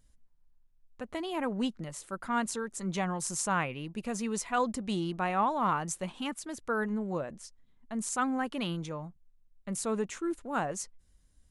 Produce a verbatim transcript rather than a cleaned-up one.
But then he had a weakness for concerts and general society because he was held to be, by all odds, the handsomest bird in the woods, and sung like an angel. And so the truth was,